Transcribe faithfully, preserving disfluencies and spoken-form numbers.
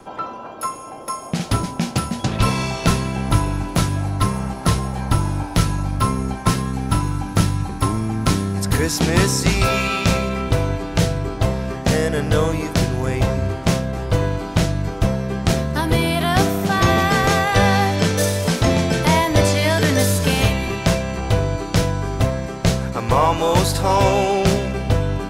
It's Christmas Eve, and I know you've been waiting. I made a fire, and the children escaped. I'm almost home,